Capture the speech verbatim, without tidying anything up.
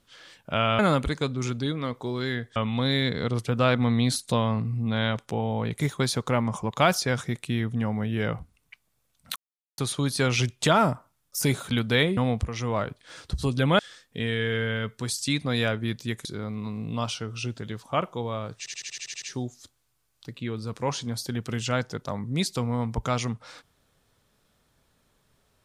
Наприклад, дуже дивно, коли ми розглядаємо місто не по якихось окремих локаціях, які в ньому є, стосується життя цих людей, в ньому проживають. Тобто для мене і постійно я від наших жителів Харкова чув такі от запрошення в стилі «приїжджайте там в місто, ми вам покажемо